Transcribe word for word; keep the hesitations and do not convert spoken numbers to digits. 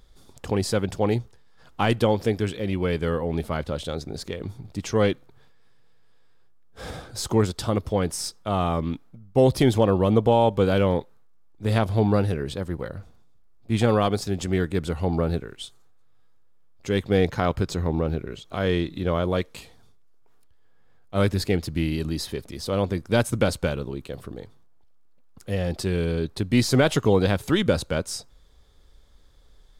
twenty-seven twenty. I don't think there's any way there are only five touchdowns in this game. Detroit scores a ton of points. Um, both teams want to run the ball, but I don't. They have home run hitters everywhere. Bijan Robinson and Jahmyr Gibbs are home run hitters. Drake May and Kyle Pitts are home run hitters. I, you know, I like, I like this game to be at least fifty. So I don't think that's the best bet of the weekend for me. And to to be symmetrical and to have three best bets,